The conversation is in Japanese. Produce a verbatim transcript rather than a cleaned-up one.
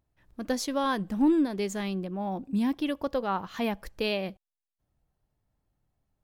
私はどんなデザインでも見飽きることが早くて、